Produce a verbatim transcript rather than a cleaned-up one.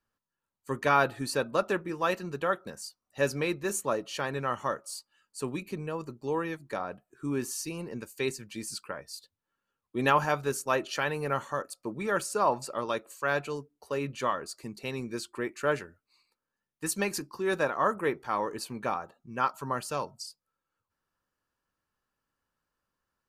For God, who said, "Let there be light in the darkness," has made this light shine in our hearts, so we can know the glory of God, who is seen in the face of Jesus Christ. We now have this light shining in our hearts, but we ourselves are like fragile clay jars containing this great treasure. This makes it clear that our great power is from God, not from ourselves.